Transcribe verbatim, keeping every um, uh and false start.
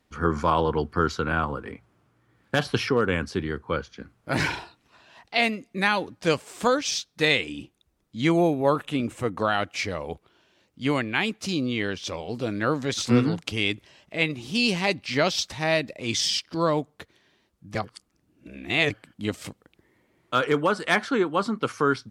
her volatile personality. That's the short answer to your question. And now, the first day you were working for Groucho, you were nineteen years old, a nervous mm-hmm. little kid, and he had just had a stroke. The, uh, it was actually, it wasn't the first